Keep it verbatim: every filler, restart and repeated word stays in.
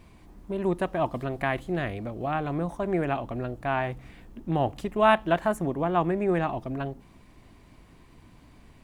ไม่รู้จะไปออกกำลังกายที่ไหนแบบว่าเราไม่ค่อยมีเวลาออกกำลังกายหมอคิดว่าแล้วถ้าสมมติว่าเราไม่มีเวลาออกกำลัง